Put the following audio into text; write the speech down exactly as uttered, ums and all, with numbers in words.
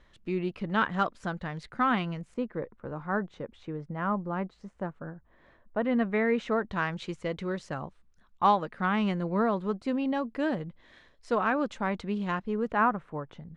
Beauty could not help sometimes crying in secret for the hardships she was now obliged to suffer, but in a very short time she said to herself, "All the crying in the world will do me no good, so I will try to be happy without a fortune."